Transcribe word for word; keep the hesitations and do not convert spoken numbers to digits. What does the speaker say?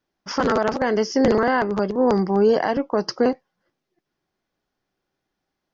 Abafana baravuga ndetse iminwa yabo ihora ibumbuye ariko twe